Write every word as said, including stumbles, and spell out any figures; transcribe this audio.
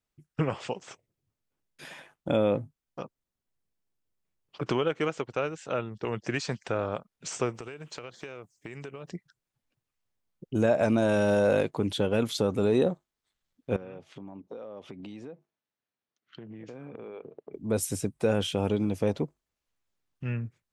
المحفظة. اه. كنت بقول لك ايه، بس كنت عايز اسال، انت ما قلتليش انت الصيدليه اللي انت شغال فيها فين دلوقتي؟ لا، انا كنت شغال في صيدليه، آه، في منطقه في الجيزه. في الجيزه. آه، بس سبتها الشهرين اللي فاتوا. امم